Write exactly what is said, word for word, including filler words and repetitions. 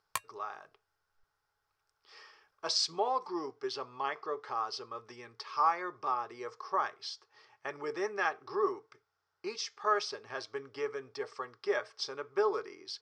glad. A small group is a microcosm of the entire body of Christ, and within that group, each person has been given different gifts and abilities